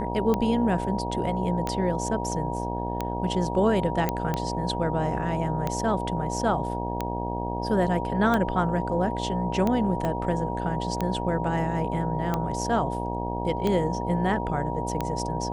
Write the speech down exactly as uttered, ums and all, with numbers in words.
it will be in reference to any immaterial substance, which is void of that consciousness whereby I am myself to myself, so that I cannot upon recollection join with that present consciousness whereby I am now myself. It is in that part of its existence